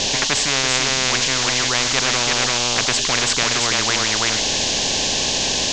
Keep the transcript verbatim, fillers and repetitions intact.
Would you, would you rank it at all at this point in the schedule, or are you waiting?